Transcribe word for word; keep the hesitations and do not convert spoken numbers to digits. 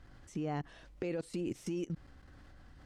Pero sí, sí.